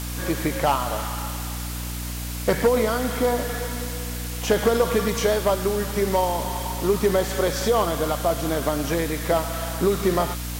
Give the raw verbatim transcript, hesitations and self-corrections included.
santificare. E poi anche c'è quello che diceva l'ultimo, l'ultima espressione della pagina evangelica, l'ultima